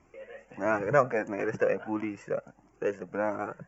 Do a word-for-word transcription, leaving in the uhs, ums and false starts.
Ha, kadang kan nak arrest tak polis lah. Tak sebenar.